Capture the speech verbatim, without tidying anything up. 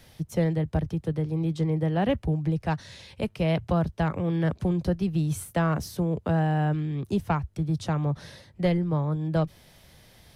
del Partito degli Indigeni della Repubblica e che porta un punto di vista su ehm, i fatti, diciamo, del mondo.